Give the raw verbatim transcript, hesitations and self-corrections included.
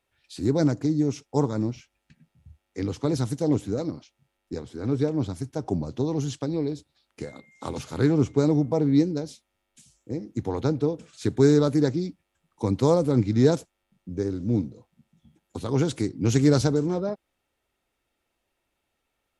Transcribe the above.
se llevan aquellos órganos en los cuales afectan a los ciudadanos. Y a los ciudadanos ya nos afecta como a todos los españoles, que a, a los jarreros nos puedan ocupar viviendas, ¿eh? Y por lo tanto se puede debatir aquí con toda la tranquilidad del mundo. Otra cosa es que no se quiera saber nada